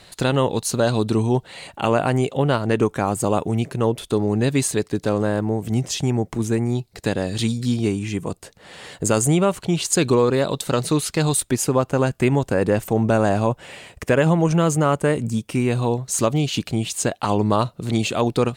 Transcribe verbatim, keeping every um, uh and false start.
stranou od svého druhu, ale ani ona nedokázala uniknout tomu nevysvětlitelnému vnitřnímu puzení, které řídí její život. Zaznívá v knížce Gloria od francouzského spisovatele Timothée de Fombelého, kterého možná znáte díky jeho slavnější knížce Alma, v níž autor